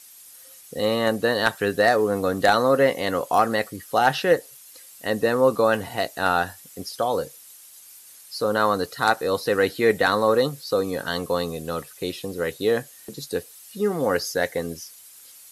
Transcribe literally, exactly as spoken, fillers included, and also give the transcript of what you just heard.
And then after that, we're going to go and download it, and it'll automatically flash it, and then we'll go and uh, install it. So now on the top, it'll say right here, downloading, so your ongoing notifications right here. Just a few more seconds,